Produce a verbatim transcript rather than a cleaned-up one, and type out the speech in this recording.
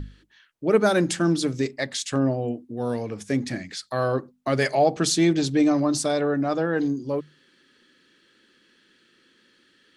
What about in terms of the external world of think tanks? Are are they all perceived as being on one side or another? And low